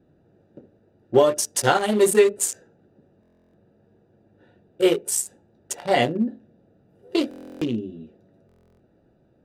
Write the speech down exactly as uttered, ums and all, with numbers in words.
What time is it? It's ten fifty.